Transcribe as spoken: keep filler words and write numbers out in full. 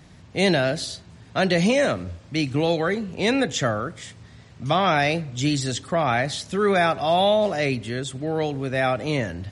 in us. Unto him be glory in the church by Jesus Christ throughout all ages, world without end.